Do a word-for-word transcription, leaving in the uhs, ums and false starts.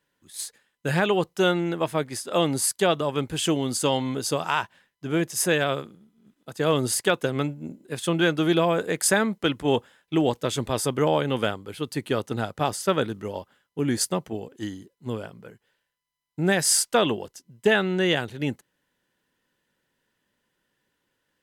Den här låten var faktiskt önskad av en person som sa, äh, du behöver inte säga att jag önskat den, men eftersom du ändå vill ha exempel på låtar som passar bra i november så tycker jag att den här passar väldigt bra att lyssna på i november. Nästa låt, den är egentligen inte